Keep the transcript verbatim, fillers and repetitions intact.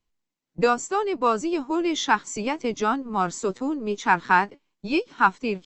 داستان بازی حول شخصیت جان مارستون میچرخد. یک هفته